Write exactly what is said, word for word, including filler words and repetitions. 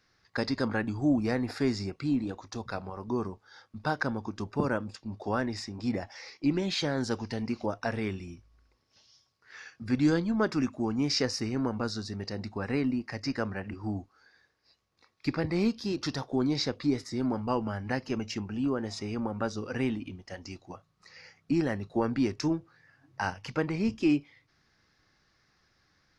Katika mradi huu, yani fezi ya pili ya kutoka Morogoro mpaka Makutopora mkoani Singida, imeshaanza kutandikwa reli. Video ya nyuma tulikuonyesha sehemu ambazo zimetandikwa reli katika mradi huu. Kipande hiki tutakuonyesha pia sehemu ambao maandaki yamechimbuliwa na sehemu ambazo reli imetandikwa. Ila ni kuambie tu, ah, kipande hiki